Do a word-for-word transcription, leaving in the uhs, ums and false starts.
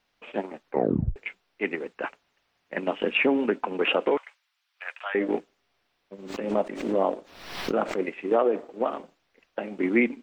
y libertad. En la sección del conversatorio les traigo un tema titulado La felicidad del cubano está en vivir